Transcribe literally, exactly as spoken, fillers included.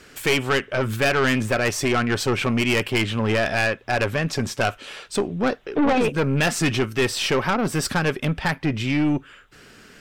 favorite of veterans that I see on your social media occasionally at, at, at events and stuff. So what, right. what is the message of this show? How has this kind of impacted you